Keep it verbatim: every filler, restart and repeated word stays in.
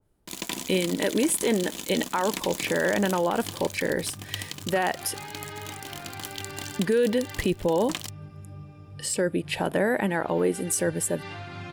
in, at least in, in our culture and in a lot of cultures, that good people serve each other and are always in service of